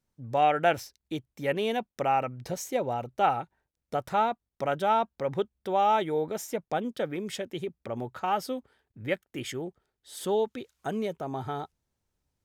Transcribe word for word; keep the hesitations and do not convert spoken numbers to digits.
Borders इत्यनेन प्रारब्धस्य वार्ता, तथा प्रजाप्रभुत्वायोगस्य पञ्चविंशतिः प्रमुखासु व्यक्तिषु सोऽपि अन्यतमः।